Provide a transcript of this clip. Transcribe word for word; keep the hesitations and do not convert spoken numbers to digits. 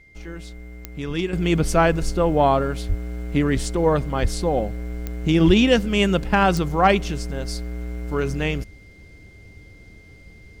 He leadeth me beside the still waters. He restoreth my soul. He leadeth me in the paths of righteousness for his name's sake.